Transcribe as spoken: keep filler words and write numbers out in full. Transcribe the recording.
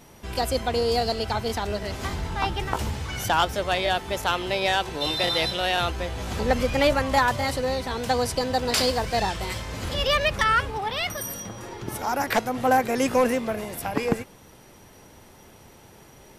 कैसे पड़ी हुई है गली काफ़ी सालों से। साफ सफाई आपके सामने ही है, आप घूम कर देख लो यहाँ पे। मतलब जितने ही बंदे आते हैं सुबह शाम तक उसके अंदर नशे ही करते रहते हैं। एरिया में काम हो रहे हैं कुछ? सारा खत्म पड़ा, गली कौन सी बन रही है, सारी ऐसी